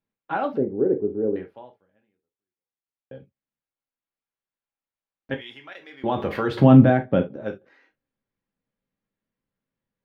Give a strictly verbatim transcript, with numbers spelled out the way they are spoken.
I don't think Riddick was really at fault for any of it. Maybe he might maybe want the first one back, but uh,